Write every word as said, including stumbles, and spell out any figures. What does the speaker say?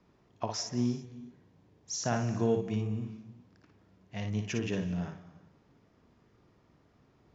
Oxy, Sangobion, and Neutrogena.